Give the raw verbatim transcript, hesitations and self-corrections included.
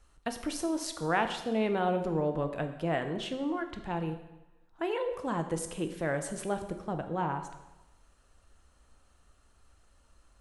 As Priscilla scratched the name out of the roll-book again, she remarked to Patty, "I am glad this Kate Ferris has left the club at last.